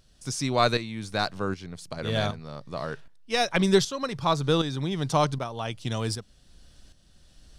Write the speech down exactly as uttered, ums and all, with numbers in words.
to see why they use that version of Spider-Man yeah. in the, the art. Yeah, I mean, there's so many possibilities, and we even talked about, like, you know, is it